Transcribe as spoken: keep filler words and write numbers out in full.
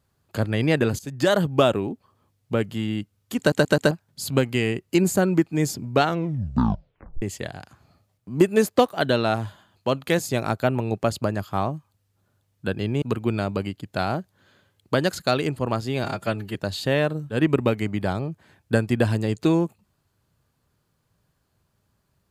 Karena ini adalah sejarah baru bagi kita tata sebagai insan bisnis Bank Indonesia. Business Talk adalah podcast yang akan mengupas banyak hal dan ini berguna bagi kita. Banyak sekali informasi yang akan kita share dari berbagai bidang dan tidak hanya itu,